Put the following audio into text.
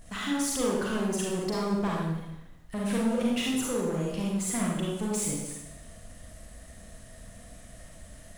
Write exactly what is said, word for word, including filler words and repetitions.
The house door closed with a dull bang, and from the entrance hallway came the sound of voices.